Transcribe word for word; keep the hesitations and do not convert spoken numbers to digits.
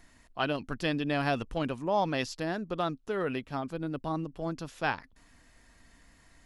I don't pretend to know how the point of law may stand, but I'm thoroughly confident upon the point of fact.